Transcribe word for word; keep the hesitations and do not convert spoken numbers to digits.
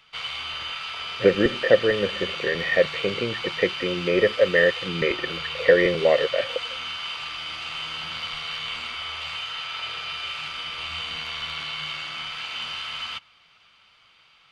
The roof covering the cistern had paintings depicting Native American maidens carrying water vessels.